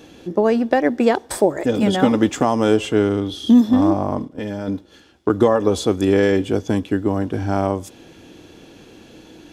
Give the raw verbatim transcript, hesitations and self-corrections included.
boy, you better be up for it. Yeah, you there's know? going to be trauma issues, mm-hmm. um, and regardless of the age, I think you're going to have